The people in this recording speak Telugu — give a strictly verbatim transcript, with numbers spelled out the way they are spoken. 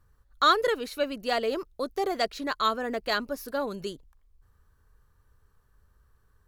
ఆంధ్ర విశ్వవిద్యాలయం ఉత్తర దక్షిణ ఆవరణ క్యాంపసుగా ఉంది.